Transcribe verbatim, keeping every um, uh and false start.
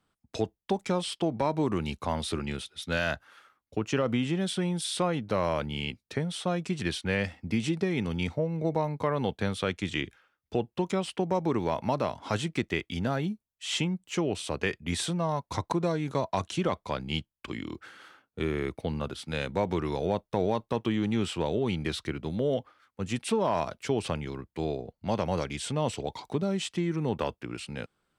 ポッドキャストバブルに関するニュースですね。こちらビジネスインサイダーに転載記事ですね。ディジデイの日本語版からの転載記事。ポッドキャストバブルはまだ弾けていない？新調査でリスナー拡大が明らかにという、えー、こんなですね、バブルが終わった終わったというニュースは多いんですけれども、実は調査によるとまだまだリスナー層は拡大しているのだっていうですね、